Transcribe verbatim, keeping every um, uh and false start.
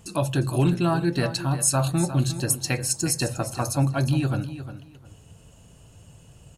auf der Grundlage der Tatsachen und des Textes der Verfassung agieren.